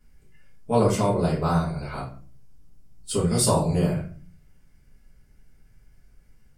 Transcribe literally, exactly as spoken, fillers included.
ว่าเราชอบอะไรบ้างนะครับส่วนข้อสองเนี่ย